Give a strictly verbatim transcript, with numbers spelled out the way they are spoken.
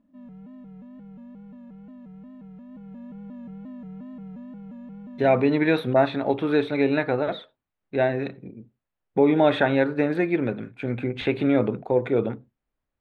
Ya beni biliyorsun, ben şimdi otuz yaşına gelene kadar yani boyumu aşan yerde denize girmedim. Çünkü çekiniyordum, korkuyordum.